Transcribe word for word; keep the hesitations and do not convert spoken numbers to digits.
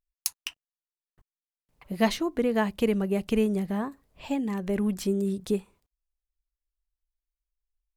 Gacumbĩrĩ ga kĩrĩma gĩa Kĩrĩnyaga hena therũji nyingĩ.